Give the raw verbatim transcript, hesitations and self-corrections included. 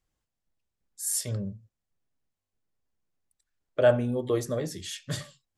Sim. Pra mim, o dois não existe.